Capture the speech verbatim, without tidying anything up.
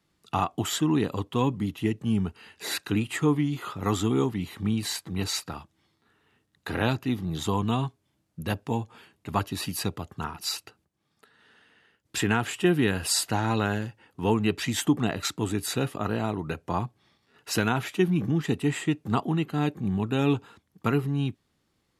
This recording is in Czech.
a usiluje o to být jedním z klíčových rozvojových míst města. Kreativní zóna Depo dva tisíce patnáct. Při návštěvě stálé volně přístupné expozice v areálu Depa se návštěvník může těšit na unikátní model první